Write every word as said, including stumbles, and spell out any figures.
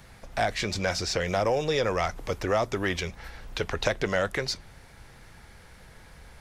actions necessary, not only in Iraq, but throughout the region, to protect Americans,